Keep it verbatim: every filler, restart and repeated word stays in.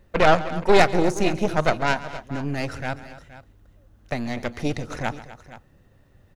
เดี๋ยวกูอยากรู้ซีนที่เขาแบบว่าน้องไนท์ครับแต่งงานกับพี่เถอะครับ